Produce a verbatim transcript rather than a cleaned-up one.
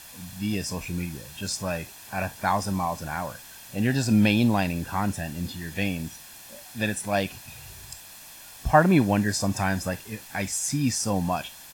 via social media, just like at a thousand miles an hour. And you're just mainlining content into your veins that it's like, part of me wonders sometimes, like, if I see so much.